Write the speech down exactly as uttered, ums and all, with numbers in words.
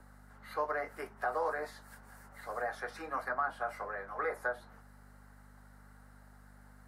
sobre dictadores, sobre asesinos de masas, sobre noblezas.